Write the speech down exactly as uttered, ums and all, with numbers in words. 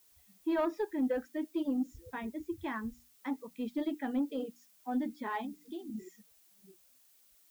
He also conducts the team's fantasy camps and occasionally commentates on the Giants games.